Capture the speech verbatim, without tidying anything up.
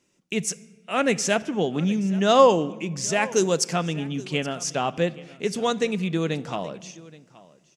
It's unacceptable when you know exactly what's coming and you cannot stop it. It's one thing if you do it in college.